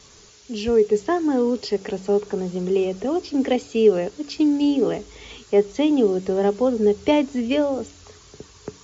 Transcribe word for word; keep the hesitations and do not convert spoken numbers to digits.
Джой, ты самая лучшая красотка на земле. Ты очень красивая, очень милая. Я оцениваю твою работу на пять звезд.